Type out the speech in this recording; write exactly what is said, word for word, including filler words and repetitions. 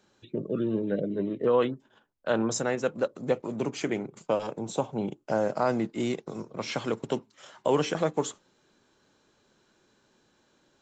بنقول للاي اي انا مثلا عايز ابدا دروب شيبينج، فانصحني اعمل ايه، رشح لي كتب او رشح لي كورس.